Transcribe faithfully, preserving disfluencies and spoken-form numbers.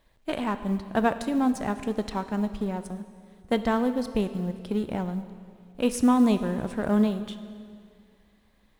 It happened, about two months after the talk on the piazza, that Dolly was bathing with Kitty Allen, a small neighbor of her own age.